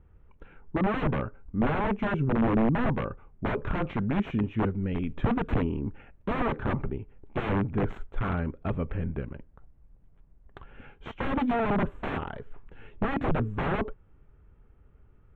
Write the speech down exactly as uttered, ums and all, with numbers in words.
Remember, managers will remember what contributions you have made to the team and the company during this time of a pandemic. Strategy number five, you need to develop